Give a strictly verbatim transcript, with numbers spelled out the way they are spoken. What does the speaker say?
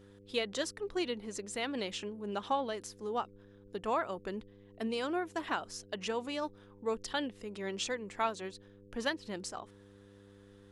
He had just completed his examination when the hall lights flew up, the door opened, and the owner of the house, a jovial, rotund figure in shirt and trousers, presented himself.